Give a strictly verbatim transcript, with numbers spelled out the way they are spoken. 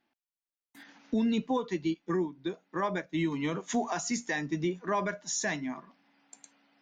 Un nipote di Roode, Robert junior, fu assistente di Robert senior.